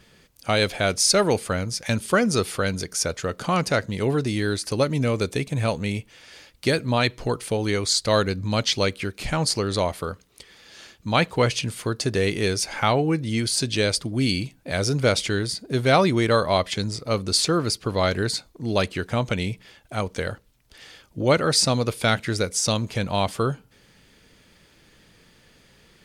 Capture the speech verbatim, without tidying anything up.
I have had several friends and friends of friends, et cetera contact me over the years to let me know that they can help me get my portfolio started, much like your counselors offer. My question for today is, how would you suggest we, as investors, evaluate our options of the service providers, like your company, out there? What are some of the factors that some can offer